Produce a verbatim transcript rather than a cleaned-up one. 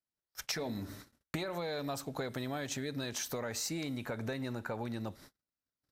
В чем? Первое, насколько я понимаю, очевидно, это что Россия никогда ни на кого не нападает.